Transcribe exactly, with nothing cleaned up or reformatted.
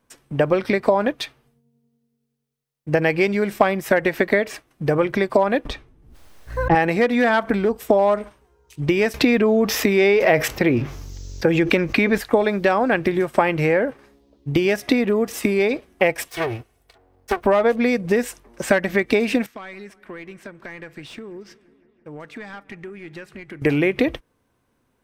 double click on it. Then again you will find certificates, double click on it. And here you have to look for D S T Root C A X three. So you can keep scrolling down until you find here D S T Root C A X three. So probably this certification file is creating some kind of issues. So what you have to do, you just need to delete it.